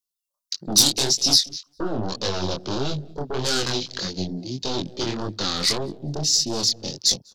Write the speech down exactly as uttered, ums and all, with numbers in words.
Ĝi estis unu el la plej popularaj kaj venditaj pernotaĵoj de sia speco.